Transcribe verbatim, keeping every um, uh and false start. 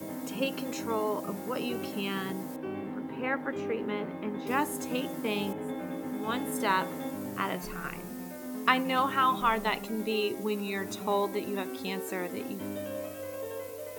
take control of what you can, prepare for treatment, and just take things one step at a time. I know how hard that can be when you're told that you have cancer, that you